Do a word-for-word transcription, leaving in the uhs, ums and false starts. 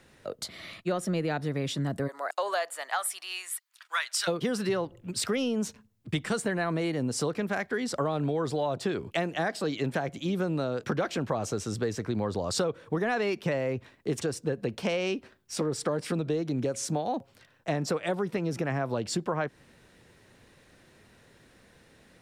You also made the observation that there were more OLEDs and L C Ds. Right. So here's the deal. Screens, because they're now made in the silicon factories, are on Moore's Law too. And actually, in fact, even the production process is basically Moore's Law. So we're going to have eight K. It's just that the K sort of starts from the big and gets small. And so everything is going to have like super high